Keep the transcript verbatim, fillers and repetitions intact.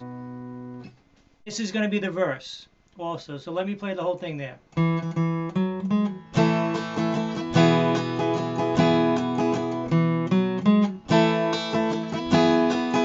This is going to be the verse also. So let me play the whole thing there.